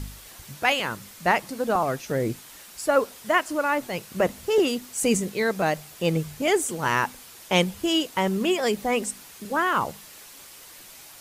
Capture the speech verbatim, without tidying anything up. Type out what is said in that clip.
Bam! Back to the Dollar Tree. So that's what I think. But he sees an earbud in his lap, and he immediately thinks, wow,